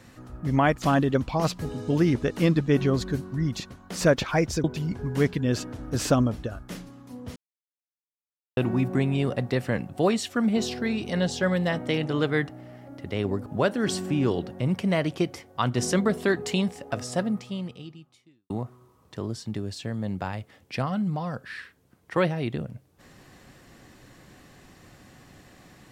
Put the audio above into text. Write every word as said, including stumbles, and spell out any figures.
We might find it impossible to believe that individuals could reach such heights of guilt and wickedness as some have done. We bring you a different voice from history in a sermon that they delivered. Today we're Wethersfield in Connecticut on December thirteenth of seventeen eighty-two to listen to a sermon by John Marsh. Troy, how you doing?